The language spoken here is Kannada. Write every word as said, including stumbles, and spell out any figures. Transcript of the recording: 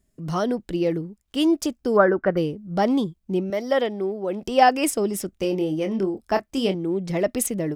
ಭಾನುಪ್ರಿಯಳು ಕಿಂಚಿತ್ತೂ ಅಳುಕದೆ ಬನ್ನಿ ನಿಮ್ಮೆಲ್ಲರನ್ನೂ ಒಂಟಿಯಾಗೇ ಸೋಲಿಸುತ್ತೇನೆ ಎಂದು ಕತ್ತಿಯನ್ನು ಝಳಪಿಸಿದಳು